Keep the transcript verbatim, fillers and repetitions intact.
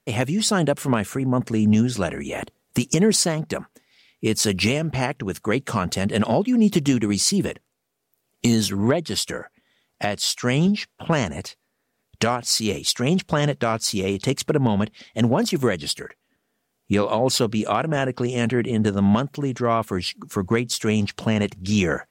Hey, have you signed up for my free monthly newsletter yet? The Inner Sanctum. It's a jam-packed with great content, and all you need to do to receive it is register at strange planet dot c a. strange planet dot c a. It takes but a moment, and once you've registered, you'll also be automatically entered into the monthly draw for, for Great Strange Planet gear.